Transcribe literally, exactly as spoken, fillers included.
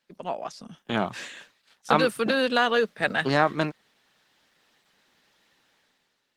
Det är bra alltså. Ja. Så um, du får du lära upp henne. Ja, men